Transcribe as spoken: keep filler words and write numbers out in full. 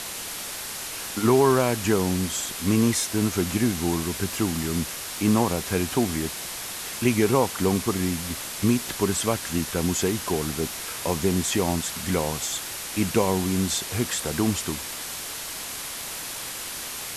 Laura Jones, ministern för gruvor och petroleum i norra territoriet, ligger raklång på rygg mitt på det svartvita mosaikgolvet av venetianskt glas i Darwins högsta domstol.